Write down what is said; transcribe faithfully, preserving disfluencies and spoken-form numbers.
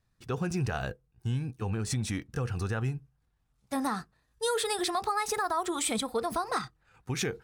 喜多欢进展，您有没有兴趣到场做嘉宾？等等，你又是那个什么蓬莱仙岛岛主选秀活动方吧？不是，